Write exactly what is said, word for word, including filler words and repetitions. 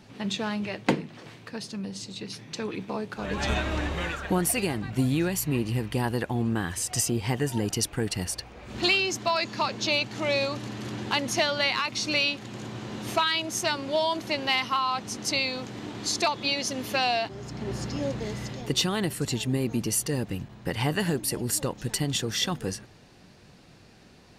and try and get the customers to just totally boycott it. Once again, the U S media have gathered en masse to see Heather's latest protest. Please boycott J. Crew until they actually find some warmth in their heart to stop using fur. The China footage may be disturbing, but Heather hopes it will stop potential shoppers